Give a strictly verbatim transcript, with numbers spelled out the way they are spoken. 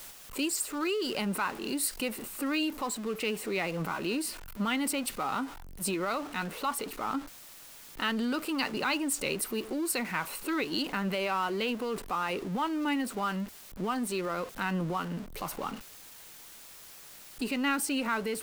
These three m values give three possible J three eigenvalues, minus h bar, zero, and plus h bar. And looking at the eigenstates, we also have three, and they are labeled by one minus one, one, zero, and one plus one. You can now see how this